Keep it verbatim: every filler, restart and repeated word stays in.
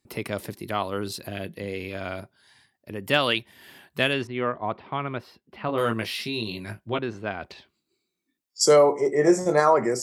take out fifty dollars at a uh, at a deli. That is your autonomous teller machine. What is that? So it, it is analogous